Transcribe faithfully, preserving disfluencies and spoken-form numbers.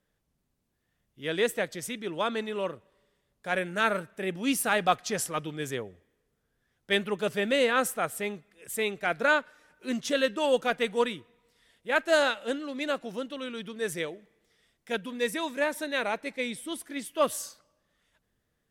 El este accesibil oamenilor care n-ar trebui să aibă acces la Dumnezeu. Pentru că femeia asta se, se încadra în cele două categorii. Iată, în lumina cuvântului lui Dumnezeu, că Dumnezeu vrea să ne arate că Iisus Hristos